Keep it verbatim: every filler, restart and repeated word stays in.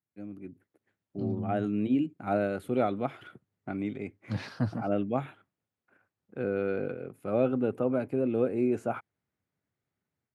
جامد جدًا. وعلى إمم. النيل على sorry على البحر، على النيل إيه، على البحر آآ، فواخدة طابع كده اللي هو إيه صح